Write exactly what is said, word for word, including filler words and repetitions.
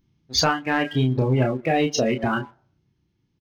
行山街見到有雞仔蛋